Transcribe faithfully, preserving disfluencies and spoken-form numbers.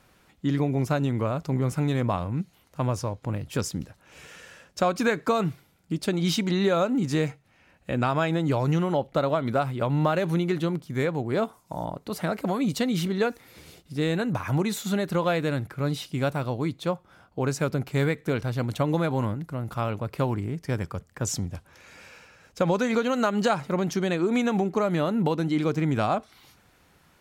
일공공사님과 동병상련의 마음 담아서 보내주셨습니다. 자, 어찌됐건 이천이십일 년 이제 남아있는 연휴는 없다라고 합니다. 연말의 분위기를 좀 기대해 보고요. 어, 또 생각해보면 이천이십일 년 이제는 마무리 수순에 들어가야 되는 그런 시기가 다가오고 있죠. 올해 세웠던 계획들 다시 한번 점검해보는 그런 가을과 겨울이 돼야 될 것 같습니다. 자, 뭐든 읽어주는 남자, 여러분 주변에 의미 있는 문구라면 뭐든지 읽어드립니다.